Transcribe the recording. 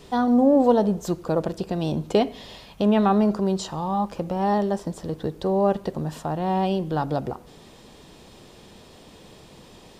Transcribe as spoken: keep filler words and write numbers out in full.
una nuvola di zucchero praticamente, e mia mamma incominciò: oh, che bella, senza le tue torte come farei, bla bla bla.